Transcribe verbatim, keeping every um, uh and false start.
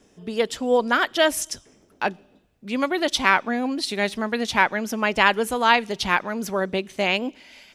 be a tool, not just a, do you remember the chat rooms? Do you guys remember the chat rooms when my dad was alive? The chat rooms were a big thing.